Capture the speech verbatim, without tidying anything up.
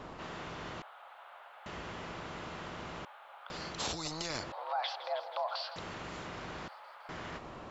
Хуйня. Ваш Sberbox.